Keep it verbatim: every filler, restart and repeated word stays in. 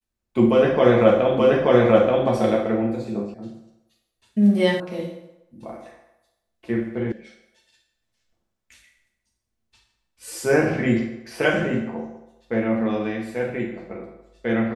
Tú puedes con el ratón, puedes con el ratón pasar la pregunta silenciando. Ya, ok. Vale. ¿Qué prefieres? Ser rico, ser rico, pero rodeo, ser rico, perdón, pero